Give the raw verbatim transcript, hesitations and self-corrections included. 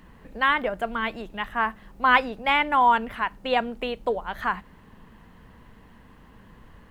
หน้าเดี๋ยวจะมาอีกนะคะมาอีกแน่นอนค่ะเตรียมตีตั๋วค่ะ